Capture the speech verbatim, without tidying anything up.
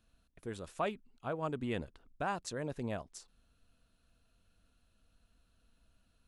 If there's a fight, I want to be in it, bats or anything else.